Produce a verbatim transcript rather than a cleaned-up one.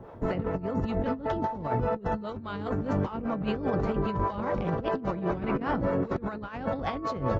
set of wheels you've been looking for. With low miles, this automobile will take you far and get you where you want to go. With a reliable engine,